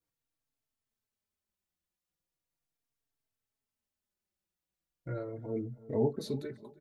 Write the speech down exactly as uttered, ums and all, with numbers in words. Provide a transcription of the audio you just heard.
آه، هقول لك هو صديق.